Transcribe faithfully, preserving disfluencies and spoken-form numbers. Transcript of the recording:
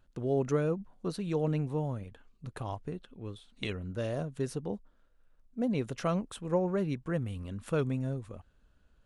The wardrobe was a yawning void. The carpet was here and there visible. Many of the trunks were already brimming and foaming over.